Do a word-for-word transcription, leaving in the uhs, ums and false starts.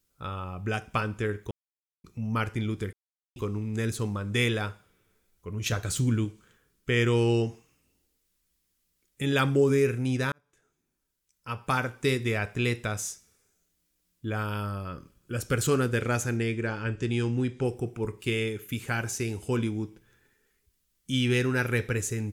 a Black Panther, con un Martin Luther King, con un Nelson Mandela, con un Shaka Zulu, pero en la modernidad, aparte de atletas, la, las personas de raza negra han tenido muy poco por qué fijarse en Hollywood y ver una representación